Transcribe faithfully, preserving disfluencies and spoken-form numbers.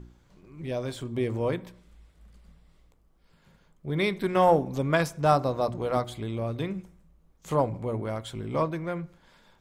Yeah, this would be a void. We need to know the mesh data that we're actually loading, from where we're actually loading them.